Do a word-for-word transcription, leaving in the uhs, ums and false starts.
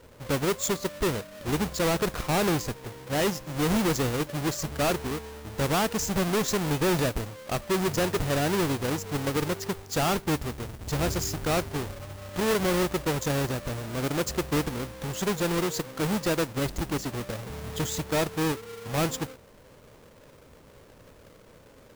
दबोच सोच सकते हैं लेकिन चबाकर खा नहीं सकते। गाइस यही वजह है कि वो शिकार को दबा के सीधा मुंह से निगल जाते हैं। आपको ये जानकर हैरानी होगी गाइस कि मगरमच्छ के चार पेट होते हैं जहाँ से शिकार को तोड़ मरोड़ कर पहुंचाया जाता है। मगरमच्छ के पेट में दूसरे जानवरों से कहीं ज्यादा गैस्ट्रिक एसिड होता है जो शिकार को मांस को